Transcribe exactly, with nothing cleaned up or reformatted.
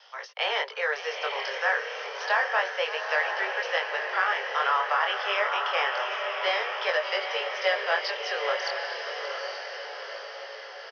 and irresistible dessert. Start by saving thirty-three percent with Prime on all body care and candles. Then get a fifteen stem bunch of tulips.